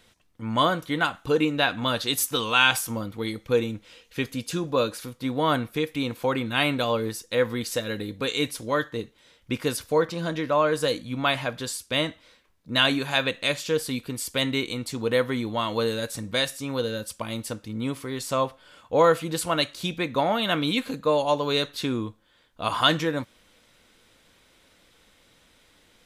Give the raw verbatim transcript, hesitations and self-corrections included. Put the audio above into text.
month, you're not putting that much. It's the last month where you're putting fifty-two bucks, fifty-one, fifty, and forty-nine dollars every Saturday. But it's worth it because fourteen hundred dollars that you might have just spent, now you have it extra so you can spend it into whatever you want, whether that's investing, whether that's buying something new for yourself, or if you just want to keep it going. I mean, you could go all the way up to a hundred and